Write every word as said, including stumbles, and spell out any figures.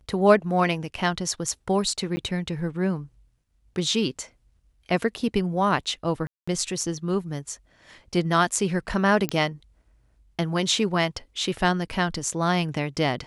Toward morning the Countess was forced to return to her room. Brigitte, ever keeping watch over her mistress's movements, did not see her come out again, and when she went, she found the Countess lying there dead.